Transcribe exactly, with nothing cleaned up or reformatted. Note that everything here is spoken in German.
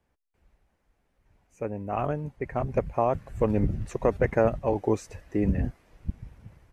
Seinen Namen bekam der Park von dem Zuckerbäcker August Dehne.